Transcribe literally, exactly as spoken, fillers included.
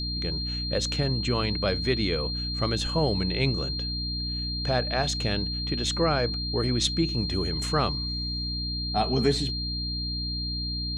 as Ken joined by video from his home in England. Pat asked Ken to describe where he was speaking to him from. Uh, well, this is